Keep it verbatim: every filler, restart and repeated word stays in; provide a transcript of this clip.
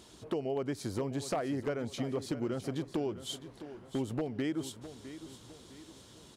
tomou a decisão de sair garantindo a segurança de todos. Os bombeiros